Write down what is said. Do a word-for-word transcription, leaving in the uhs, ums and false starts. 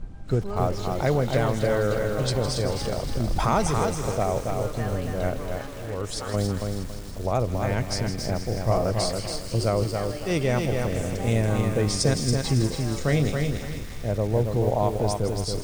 good positive. I went down there, I just got a sales job, and positive about working on that work, selling a lot of Macs and Apple products. I was a big Apple fan, and they sent me to training at a local office that was